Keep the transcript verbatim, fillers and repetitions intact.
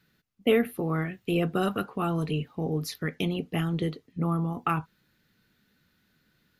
Therefore, the above equality holds for any bounded normal operator.